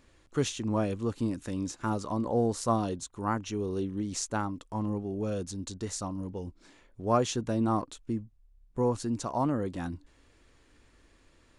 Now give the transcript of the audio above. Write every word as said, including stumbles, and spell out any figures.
Christian way of looking at things has on all sides gradually re-stamped honourable words into dishonourable. Why should they not be brought into honour again?